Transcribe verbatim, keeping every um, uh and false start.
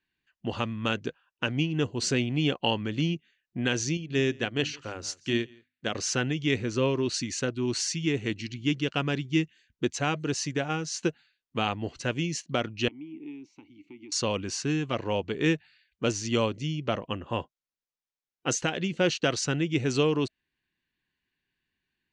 محمد امین حسینی عاملی نزیل دمشق است که در سنه هزار و سیصد و سی هجریه قمریه به تب رسیده است و محتوی است بر جمیع صحیفه ثالثه و رابعه و زیادی بر آنها. از تألیفش در سنه هزار و